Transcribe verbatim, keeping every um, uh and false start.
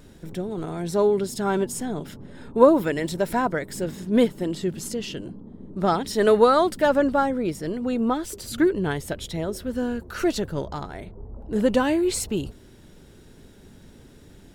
of dawn are as old as time itself, woven into the fabrics of myth and superstition. But in a world governed by reason, we must scrutinize such tales with a critical eye. The diaries speak